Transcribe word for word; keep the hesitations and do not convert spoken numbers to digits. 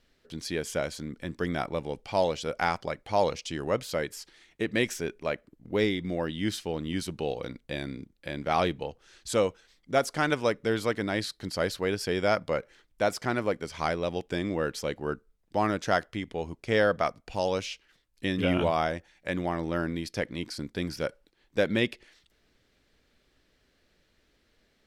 and C S S and, and bring that level of polish, that app-like polish to your websites, it makes it like way more useful and usable and, and, and valuable. So that's kind of like, there's like a nice concise way to say that, but that's kind of like this high level thing where it's like, we're want to attract people who care about the polish in yeah. U I and want to learn these techniques and things that, that make